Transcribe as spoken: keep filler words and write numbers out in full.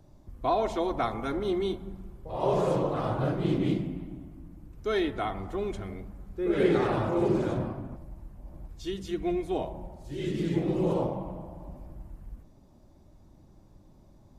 保守党的秘密，保守党的秘密，对党忠诚，对党忠诚，积极工作，积极工作。